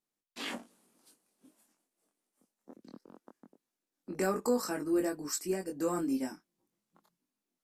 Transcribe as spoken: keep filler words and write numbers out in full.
Gaurko jarduera guztiak doan dira.